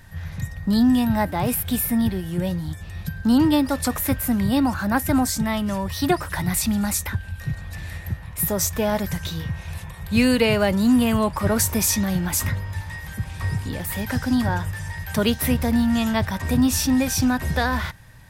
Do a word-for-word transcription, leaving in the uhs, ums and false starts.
人間が大好きすぎるゆえに、人間と直接見えも話せもしないのをひどく悲しみました。そしてある時、幽霊は人間を殺してしまいました。いや、正確には取り付いた人間が勝手に死んでしまった